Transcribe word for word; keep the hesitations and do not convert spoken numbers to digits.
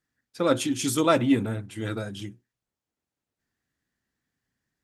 Sei lá, te, te isolaria, né? De verdade.